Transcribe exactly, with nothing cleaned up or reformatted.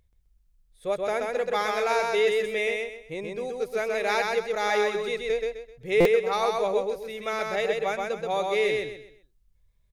स्वतंत्र बांग्लादेशमे हिन्दूक सङ्ग राज्य प्रायोजित भेदभाव बहुत सीमा धरि बन्द भऽ गेल।